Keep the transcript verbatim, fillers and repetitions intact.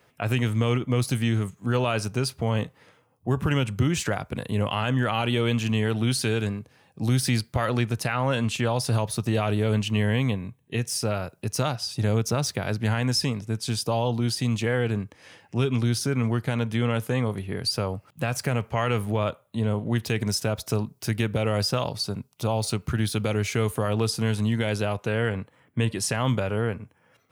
I think if mo- most of you have realized at this point, we're pretty much bootstrapping it. You know, I'm your audio engineer, Lucid, and Lucy's partly the talent, and she also helps with the audio engineering. And it's uh, it's us, you know, it's us guys behind the scenes. It's just all Lucy and Jared and Lit and Lucid, and we're kind of doing our thing over here. So that's kind of part of what, you know, we've taken the steps to to get better ourselves and to also produce a better show for our listeners and you guys out there and make it sound better. And